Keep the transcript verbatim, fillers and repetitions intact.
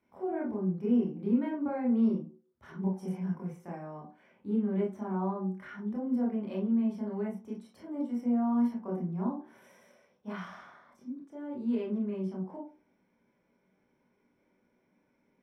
코를 본 뒤 Remember Me 반복 재생하고 있어요. 이 노래처럼 감동적인 애니메이션 오에스티 추천해주세요 하셨거든요. 야, 진짜 이 애니메이션 콕